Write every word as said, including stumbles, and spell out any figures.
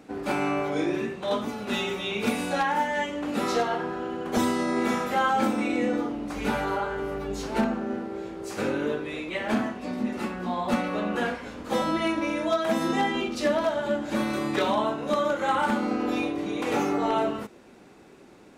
มืดมนไม่มีแสงจันทร์ดาวเดียวที่ผ่านฉันเธอไม่แงนขึ้นมองวันนั้นคงไม่มีวันได้เจอก่อนว่ารักมีเพียงวัน